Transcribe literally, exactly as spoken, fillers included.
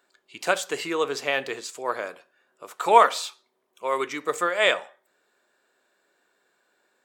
He touched the heel of his hand to his forehead. Of course. Or would you prefer ale?